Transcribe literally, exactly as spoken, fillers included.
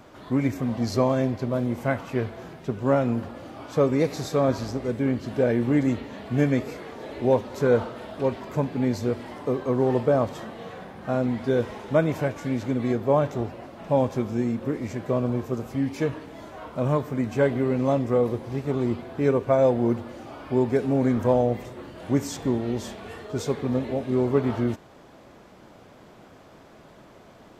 really from design to manufacture to brand. So the exercises that they're doing today really mimic what, uh, what companies are, are, are all about. And uh, manufacturing is going to be a vital part of the British economy for the future. And hopefully Jaguar and Land Rover, particularly here at Halewood, will get more involved with schools to supplement what we already do.